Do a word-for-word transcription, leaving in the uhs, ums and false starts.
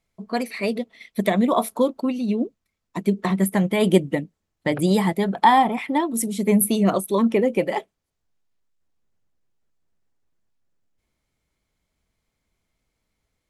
تفكري في حاجه فتعملوا افكار كل يوم، هتبقى هتستمتعي جدا. فدي هتبقى رحله بصي مش هتنسيها اصلا كده كده.